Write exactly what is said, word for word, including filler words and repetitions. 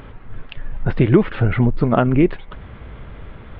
Was die Luftverschmutzung angeht,